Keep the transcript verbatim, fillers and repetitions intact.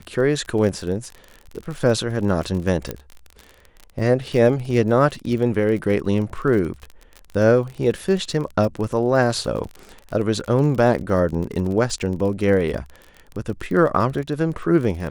a curious coincidence the professor had not invented. And him he had not even very greatly improved, though he had fished him up with a lasso out of his own back garden in western Bulgaria, with the pure object of improving him.